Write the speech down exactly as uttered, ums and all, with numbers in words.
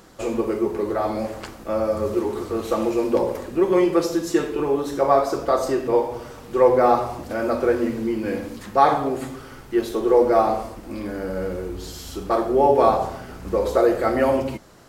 Rządowego Programu Dróg Samorządowych. Drugą inwestycję, która uzyskała akceptację, to droga na terenie gminy Bargów. Jest to droga z Bargłowa do Starej Kamionki.